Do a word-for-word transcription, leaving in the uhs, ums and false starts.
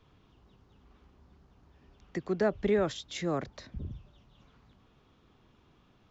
ты куда прешь черт